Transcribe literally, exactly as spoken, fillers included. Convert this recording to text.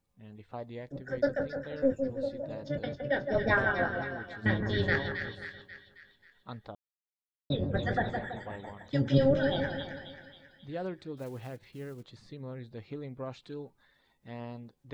And if I deactivate the thing there, you'll see that the area which is resolved is untouched. The other tool that we have here, which is similar, is the healing brush tool, and